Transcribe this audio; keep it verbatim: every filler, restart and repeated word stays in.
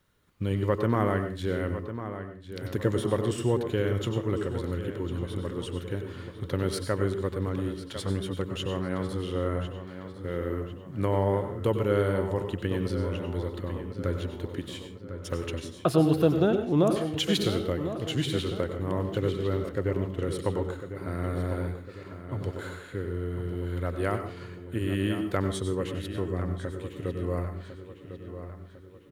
No i Gwatemala, gdzie, gdzie te kawy są bardzo słodkie, znaczy w ogóle kawy z Ameryki Południowej są bardzo słodkie, natomiast kawy z Gwatemali czasami są tak oszałamiające, że no dobre worki pieniędzy można by za to dać, żeby to pić cały czas. A są dostępne u nas? Oczywiście, że tak. Oczywiście, że tak. No, teraz byłem w kawiarni, która jest obok, e, obok e, radia i tam sobie właśnie spróbowałem kawki, która była